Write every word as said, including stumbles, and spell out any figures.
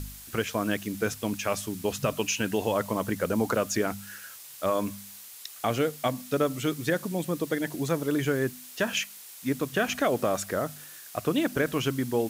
prešla nejakým testom času dostatočne dlho, ako napríklad demokracia. Um, a, že, a teda, že s Jakubom sme to tak nejako uzavreli, že je, ťaž, je to ťažká otázka a to nie je preto, že by bol